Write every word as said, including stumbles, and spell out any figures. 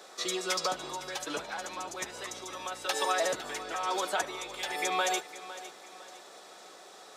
She is about to go back to look out of my way to stay true to myself, so I elevate. No, I want tidy and can't if your money.